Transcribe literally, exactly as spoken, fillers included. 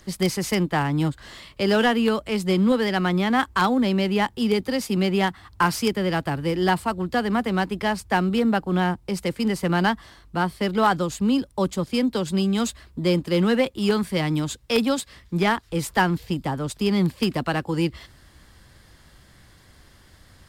de sesenta años. El horario es de nueve de la mañana a una y media y de tres y media a siete de la tarde. La Facultad de Matemáticas también vacuna este fin de semana. Va a hacerlo a dos mil ochocientos niños de entre nueve y once años. Ellos ya están citados, tienen cita para acudir.